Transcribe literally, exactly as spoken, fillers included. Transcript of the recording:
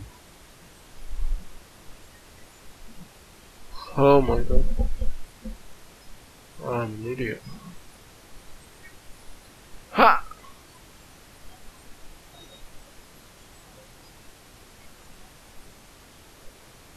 Oh my god. I'm an idiot. Ha!